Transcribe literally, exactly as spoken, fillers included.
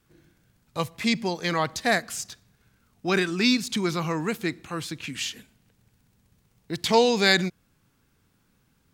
of people in our text, what it leads to is a horrific persecution. We're told that